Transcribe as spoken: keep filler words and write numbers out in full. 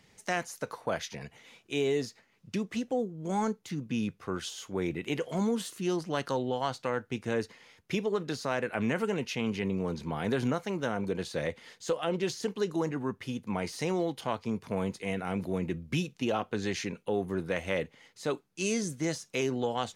That's the question, is do people want to be persuaded? It almost feels like a lost art because people have decided I'm never going to change anyone's mind. There's nothing that I'm going to say. So I'm just simply going to repeat my same old talking points and I'm going to beat the opposition over the head. So is this a lost